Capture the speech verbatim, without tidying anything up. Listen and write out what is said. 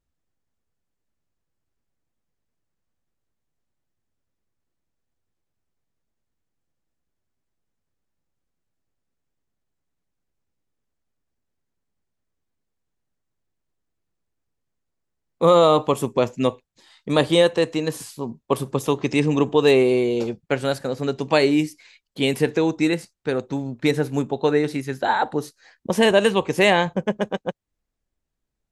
Ah, por supuesto, no. Imagínate, tienes, por supuesto que tienes un grupo de personas que no son de tu país, quieren serte útiles, pero tú piensas muy poco de ellos y dices, ah, pues, no sé, dales lo que sea.